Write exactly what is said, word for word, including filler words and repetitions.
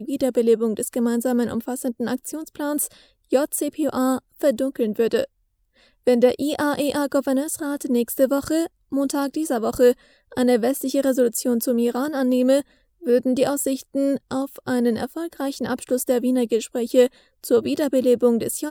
Wiederbelebung des gemeinsamen umfassenden Aktionsplans J C P O A verdunkeln würde. Wenn der I A E A-Gouverneursrat nächste Woche, Montag dieser Woche, eine westliche Resolution zum Iran annehme, würden die Aussichten auf einen erfolgreichen Abschluss der Wiener Gespräche zur Wiederbelebung des J